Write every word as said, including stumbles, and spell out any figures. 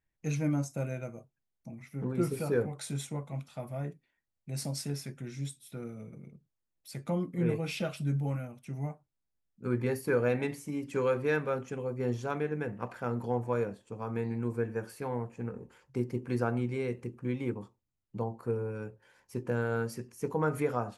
et je vais m'installer là-bas. Donc, je ne veux Oui, plus c'est faire sûr. quoi que ce soit comme travail. L'essentiel, c'est que juste, euh, c'est comme une Oui. recherche de bonheur, tu vois? Oui, bien sûr. Et même si tu reviens, ben, tu ne reviens jamais le même. Après un grand voyage, tu ramènes une nouvelle version, tu es plus annihilé, tu es plus libre. Donc, euh, c'est un, c'est, c'est comme un virage.